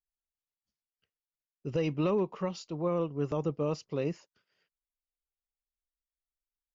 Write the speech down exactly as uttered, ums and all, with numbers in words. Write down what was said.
They blow across the world with other birthplace.